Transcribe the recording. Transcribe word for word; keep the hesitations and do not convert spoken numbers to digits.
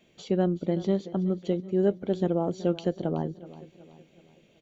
d'empreses amb l'objectiu de preservar els llocs de treball.